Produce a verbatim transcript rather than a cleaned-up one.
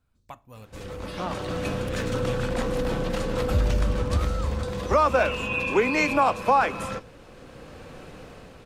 Pat banget ya. Brothers, we need not fight.